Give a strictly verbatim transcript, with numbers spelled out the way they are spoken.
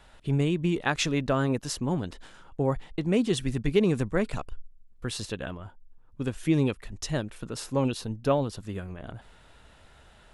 He may be actually dying at this moment, or it may just be the beginning of the breakup, persisted Emma, with a feeling of contempt for the slowness and dullness of the young man.